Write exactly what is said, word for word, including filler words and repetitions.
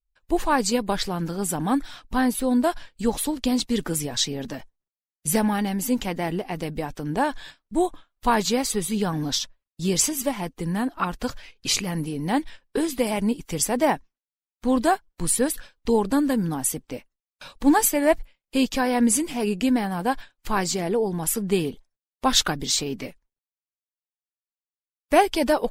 Bu faciə başlandığı zaman pansiyonda yoxsul gənc bir qız yaşayırdı. Zəmanəmizin kədərli ədəbiyyatında bu faciə sözü yanlış, yersiz və həddindən artıq işləndiyindən öz dəyərini itirsə də, burada bu söz doğrudan da münasibdir. Buna səbəb hekayəmizin həqiqi mənada faciəli olması deyil, başqa bir şeydir. Bəlkə də o